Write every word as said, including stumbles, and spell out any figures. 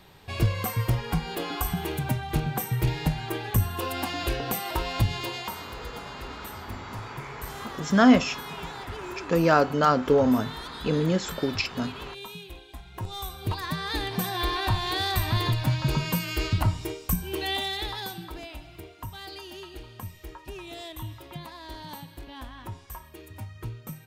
Знаешь, что я одна дома, и мне скучно.